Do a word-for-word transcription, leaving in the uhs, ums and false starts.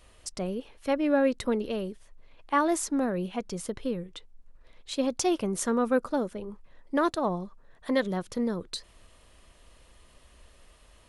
Day, February twenty-eighth, Alice Murray had disappeared. She had taken some of her clothing, not all, and had left a note.